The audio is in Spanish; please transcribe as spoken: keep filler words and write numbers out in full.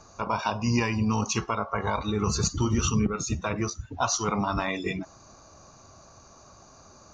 Trabaja día y noche para pagarle los estudios universitarios a su hermana Elena.